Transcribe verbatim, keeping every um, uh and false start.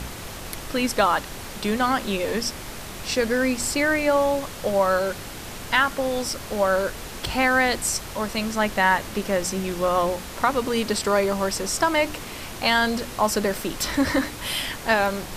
please God, do not use sugary cereal or apples or carrots or things like that, because you will probably destroy your horse's stomach and also their feet. um,